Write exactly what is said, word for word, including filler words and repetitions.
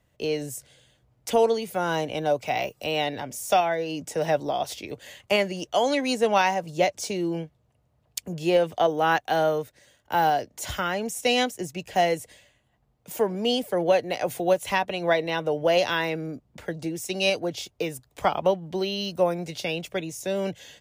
is totally fine and okay. And I'm sorry to have lost you. And the only reason why I have yet to give a lot of uh, timestamps is because for me, for what for what's happening right now, the way I'm producing it, which is probably going to change pretty soon